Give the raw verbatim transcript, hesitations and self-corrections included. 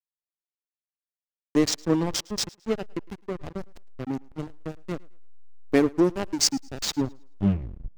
Desconozco siquiera qué tipo de valor permitía la creación, pero fue una visitación.